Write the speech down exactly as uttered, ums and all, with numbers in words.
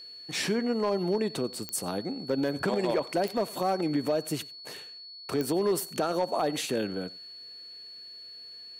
einen schönen neuen Monitor zu zeigen. Dann, dann können oh, wir nämlich auch gleich mal fragen, inwieweit sich Presonus darauf einstellen wird.